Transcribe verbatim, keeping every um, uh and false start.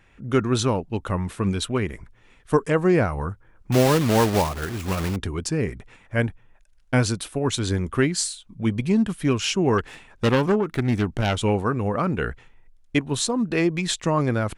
good result will come from this waiting. For every hour, more and more water is running to its aid, and as its forces increase, we begin to feel sure that although it can neither pass over nor under, it will someday be strong enough